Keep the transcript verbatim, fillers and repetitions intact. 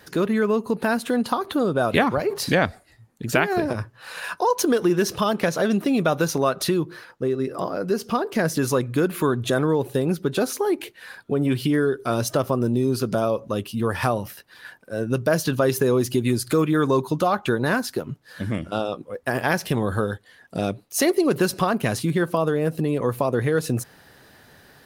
Go to your local pastor and talk to him about yeah. it, right? Yeah, exactly. Yeah. Ultimately, this podcast, I've been thinking about this a lot too lately. Uh, this podcast is like good for general things, but just like when you hear uh, stuff on the news about like your health, Uh, the best advice they always give you is go to your local doctor and ask him, mm-hmm. uh, ask him or her. Uh, same thing with this podcast. You hear Father Anthony or Father Harrison